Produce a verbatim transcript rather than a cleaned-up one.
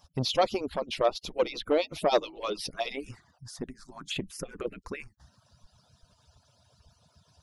In striking contrast to what his grandfather was, eh? said his lordship sardonically.